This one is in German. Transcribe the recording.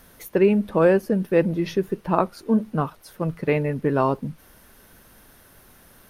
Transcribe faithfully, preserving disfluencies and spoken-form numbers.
extrem teuer sind, werden die Schiffe tags und nachts von Kränen beladen.